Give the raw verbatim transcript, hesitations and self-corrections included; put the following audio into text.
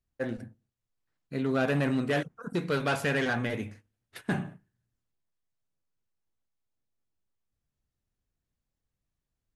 el, el lugar en el Mundial, y pues va a ser el América.